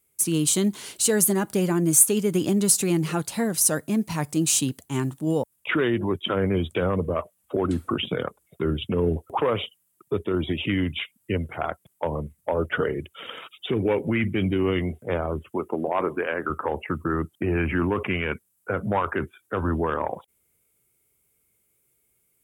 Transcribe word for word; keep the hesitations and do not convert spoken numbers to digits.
Association shares an update on his state of the industry and how tariffs are impacting sheep and wool. Trade with China is down about forty percent. There's no question that there's a huge impact on our trade. So what we've been doing, as with a lot of the agriculture groups, is you're looking at, at markets everywhere else.